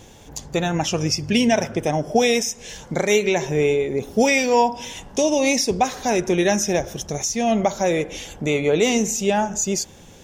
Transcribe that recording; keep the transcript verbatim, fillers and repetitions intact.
tener mayor disciplina, respetar a un juez, reglas de, de juego, todo eso, baja de tolerancia a la frustración, baja de, de violencia, ¿sí?